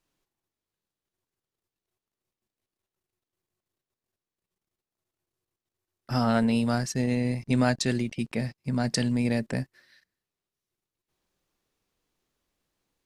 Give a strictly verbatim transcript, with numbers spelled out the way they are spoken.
हाँ नहीं, वहाँ से हिमाचल ही ठीक है, हिमाचल में ही रहता है।